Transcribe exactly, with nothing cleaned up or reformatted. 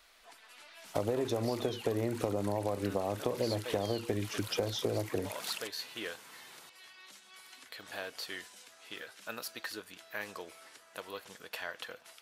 Avere già molta esperienza da nuovo arrivato è la chiave per il successo e la crescita. Compared to here, and that's because of the angle that we're looking at the character